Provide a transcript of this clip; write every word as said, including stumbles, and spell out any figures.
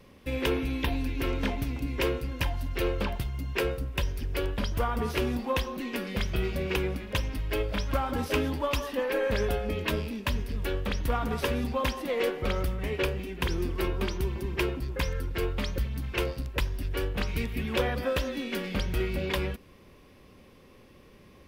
Promise you won't leave me. Promise you won't hurt me. Promise you won't ever make me blue. If you ever leave